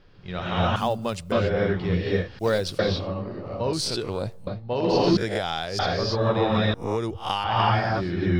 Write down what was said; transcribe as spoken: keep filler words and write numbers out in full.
You know, how, how much better can you get? Whereas most, most of the guys are going in, what do I have to do